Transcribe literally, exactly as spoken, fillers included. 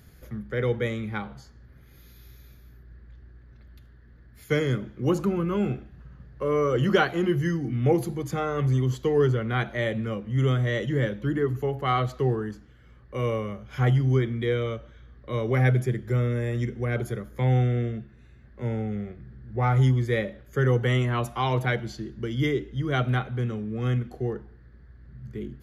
from Fredo Bang House. Fam, what's going on? Uh, you got interviewed multiple times and your stories are not adding up. You done had you had three different four, five stories. Uh, how you wasn't there, uh, what happened to the gun, you, what happened to the phone, um, why he was at Fredo Bang House, all type of shit. But yet you have not been to one court date.